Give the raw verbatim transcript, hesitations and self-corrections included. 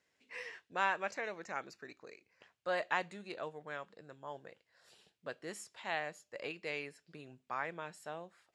my my turnover time is pretty quick, but I do get overwhelmed in the moment. But this past, the eight days being by myself,